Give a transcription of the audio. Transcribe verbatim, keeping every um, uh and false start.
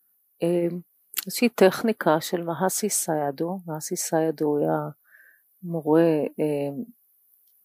איזושהי טכניקה של מהסי סיידו, מהסי סיידו היה מורה